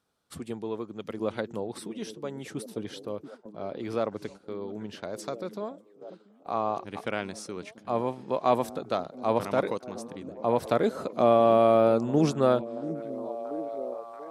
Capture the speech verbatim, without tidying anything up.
судьям было выгодно приглашать новых судей, чтобы они не чувствовали, что а, их заработок уменьшается от этого. А, Реферальная ссылочка. А, во, а, во, да, а во-вторых, а во-вторых, а, нужно